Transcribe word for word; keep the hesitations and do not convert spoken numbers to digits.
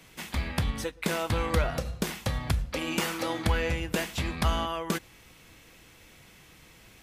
To cover up, being the way that you are.